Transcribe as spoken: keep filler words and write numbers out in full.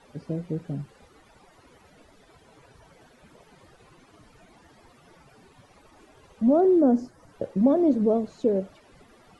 Pacifica. One must one is well served